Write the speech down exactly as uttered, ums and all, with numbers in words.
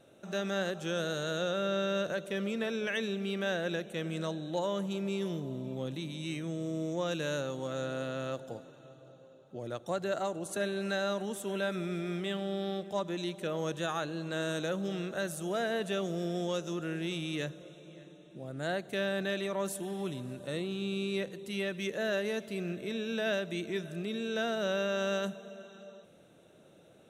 ما جاءك من العلم ما لك من الله من ولي ولا واق ولقد أرسلنا رسلا من قبلك وجعلنا لهم أزواجا وذرية وما كان لرسول أن يأتي بآية إلا بإذن الله